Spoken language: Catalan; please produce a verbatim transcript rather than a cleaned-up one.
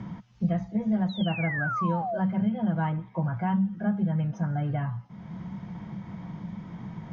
Després de la seva graduació, la carrera de ball, com a cant, ràpidament s'enlairà.